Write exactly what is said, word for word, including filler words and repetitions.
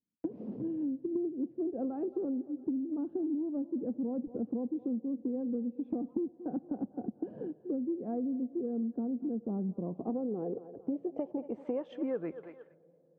Ich finde allein schon, die machen nur, was sich erfreut. Das erfreut mich schon so sehr, dass ich schon, dass ich eigentlich ähm, gar nicht mehr sagen brauche. Aber nein. Diese Technik ist sehr schwierig.